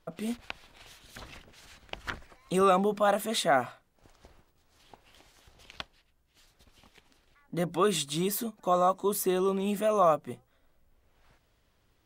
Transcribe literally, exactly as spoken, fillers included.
E lambo para fechar. Depois disso, coloco o selo no envelope.